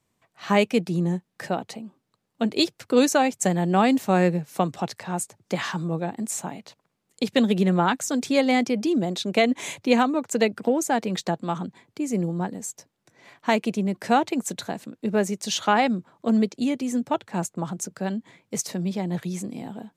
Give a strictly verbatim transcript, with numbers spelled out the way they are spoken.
Heike-Dine Körting. Und ich begrüße euch zu einer neuen Folge vom Podcast der Hamburger Insight. Ich bin Regine Marx und hier lernt ihr die Menschen kennen, die Hamburg zu der großartigen Stadt machen, die sie nun mal ist. Heike-Dine Körting zu treffen, über sie zu schreiben und mit ihr diesen Podcast machen zu können, ist für mich eine Riesenehre.